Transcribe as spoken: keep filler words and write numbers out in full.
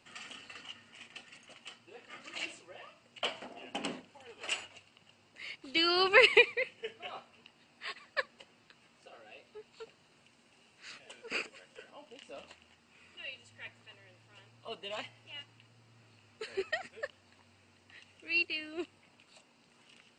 Doober. Huh. It's alright. Yeah, I don't think so. No, you just cracked the fender in the front. Oh, did I? Yeah. Redo.